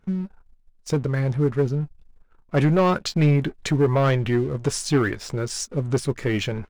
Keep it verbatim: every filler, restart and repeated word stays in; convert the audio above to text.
said the man who had risen. "I do not need to remind you of the seriousness of this occasion.